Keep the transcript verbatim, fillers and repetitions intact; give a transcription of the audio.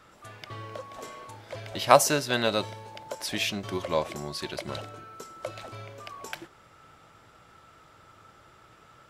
Ich hasse es, wenn er dazwischen durchlaufen muss jedes Mal.